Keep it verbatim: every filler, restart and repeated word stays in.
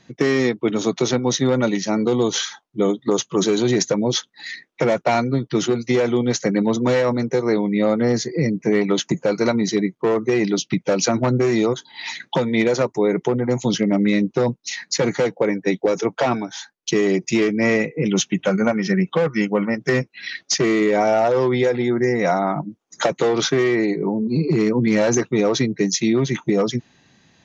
Pues nosotros hemos ido analizando los, los, los procesos y estamos tratando, incluso el día lunes tenemos nuevamente reuniones entre el Hospital de la Misericordia y el Hospital San Juan de Dios con miras a poder poner en funcionamiento cerca de cuarenta y cuatro camas que tiene el Hospital de la Misericordia. Igualmente se ha dado vía libre a catorce uni, eh, unidades de cuidados intensivos y cuidados intensivos